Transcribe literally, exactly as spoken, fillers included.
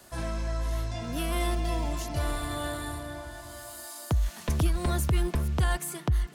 не нужна. Откинула спинку в такси,